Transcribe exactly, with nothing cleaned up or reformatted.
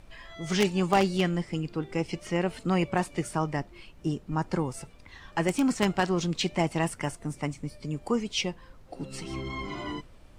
в жизни военных, и не только офицеров, но и простых солдат и матросов. А затем мы с вами продолжим читать рассказ Константина Станюковича «Куцый».